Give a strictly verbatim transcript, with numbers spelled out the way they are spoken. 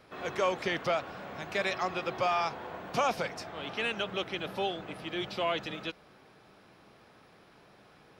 A goalkeeper and get it under the bar. Perfect. Well, you can end up looking a fool if you do try it and it just...